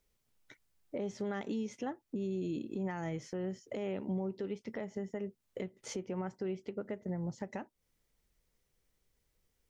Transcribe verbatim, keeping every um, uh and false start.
Es una isla y, y nada, eso es eh, muy turística, ese es el, el sitio más turístico que tenemos acá.